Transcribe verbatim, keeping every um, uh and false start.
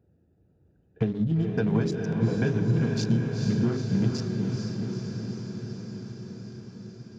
Elle limite à l'ouest la baie de Milwaukee, le golfe du Mexique.